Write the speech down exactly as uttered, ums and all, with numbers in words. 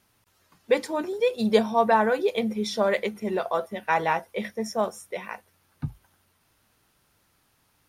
به تولید ایدهها برای انتشار اطلاعات غلط اختصاص دهد